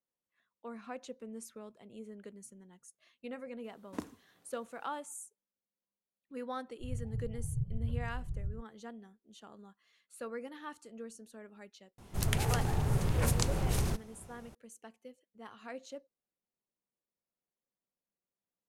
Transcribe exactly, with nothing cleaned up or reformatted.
or hardship in this world and ease and goodness in the next. You're never going to get both. So for us, we want the ease and the goodness in the hereafter. We want Jannah, inshallah. So we're going to have to endure some sort of hardship. But when you look at it from an Islamic perspective, that hardship